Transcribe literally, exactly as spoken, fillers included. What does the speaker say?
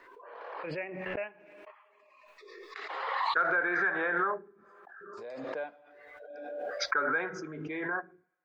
Presente. Caldarese Agnello. Presente. Scalvenzi Michela.